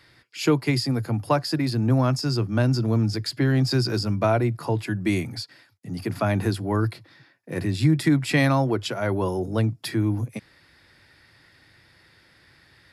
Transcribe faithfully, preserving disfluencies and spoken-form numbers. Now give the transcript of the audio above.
showcasing the complexities and nuances of men's and women's experiences as embodied, cultured beings. And you can find his work at his YouTube channel, which I will link to